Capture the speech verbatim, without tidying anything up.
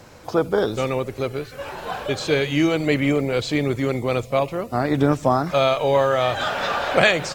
clip is. Don't know what the clip is? It's uh, you and maybe you and a scene with you and Gwyneth Paltrow. All right, you're doing fine. Uh, or uh, thanks.